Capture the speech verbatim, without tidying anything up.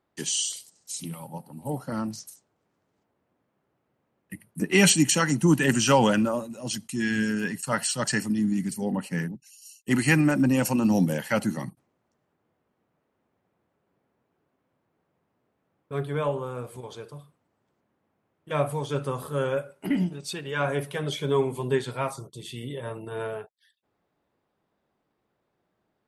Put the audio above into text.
Dus zie je al wat omhoog gaan. Ik, de eerste die ik zag, ik doe het even zo. En als ik, uh, ik vraag straks even opnieuw wie ik het woord mag geven. Ik begin met meneer Van den Homberg. Gaat uw gang. Dankjewel, uh, voorzitter. Ja, voorzitter. Uh, het C D A heeft kennis genomen van deze raadsnotitie. En uh,